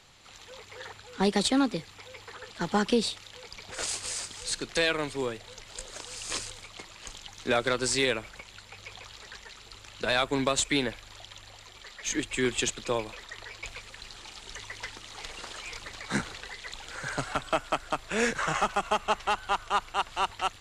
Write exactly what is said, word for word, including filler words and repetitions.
Ai caccionate. Capachești. Scuteră în voi. La gradăziera. Dar ia cu un baspine. Și uite ce spătova.